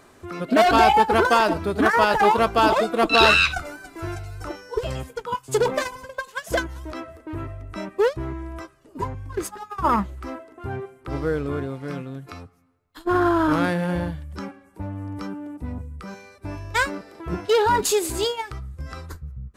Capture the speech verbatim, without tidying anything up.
Tô atrapado, tô atrapado, tô atrapado, tô atrapado, tô atrapado. Por que esse negócio do carro não funciona? Overload, overload. Ai, ai, ai. Que rantezinha.